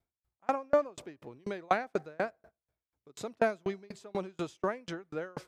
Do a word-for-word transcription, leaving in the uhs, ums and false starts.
I don't know those people, and you may laugh at that, but sometimes we meet someone who's a stranger, they're